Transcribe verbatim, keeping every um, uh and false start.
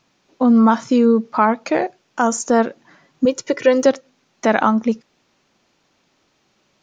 und Matthew Parker als der Mitbegründer der Anglikaner.